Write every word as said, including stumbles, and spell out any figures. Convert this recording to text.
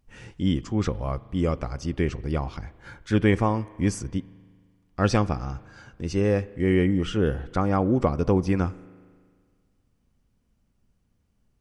一出手啊，必要打击对手的要害，置对方于死地。而相反啊，那些跃跃欲试、张牙舞爪的斗鸡呢，